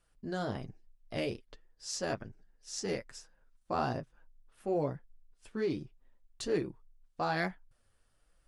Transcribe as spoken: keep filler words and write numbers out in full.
nine, eight, seven, six, five, four, three, two, fire.